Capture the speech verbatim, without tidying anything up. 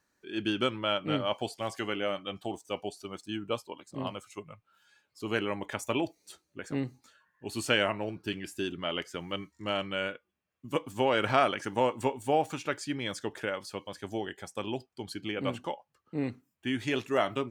i Bibeln med, när mm. apostlarna ska välja den tolfte aposteln efter Judas då, liksom. Mm. Han är försvunnen. Så väljer de att kasta lott, liksom. Mm. Och så säger han någonting i stil med, liksom, men, men eh, v- vad är det här, liksom? Vad, vad, vad för slags gemenskap krävs för att man ska våga kasta lott om sitt ledarskap? Mm. Mm. Det är ju helt random.